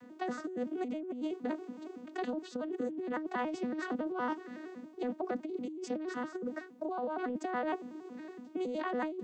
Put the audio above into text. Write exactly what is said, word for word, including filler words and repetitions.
แต่คือไม่ได้มีแบบกระทบส่วนอื่นในร่างกายใช่ไหมคะแบบว่ายังปกติดีใช่ไหมคะคือกลัวว่ามันจะแบบมีอะไร